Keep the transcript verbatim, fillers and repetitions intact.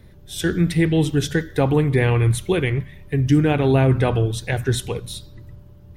Certain tables restrict doubling down and splitting, and do not allow doubles after splits.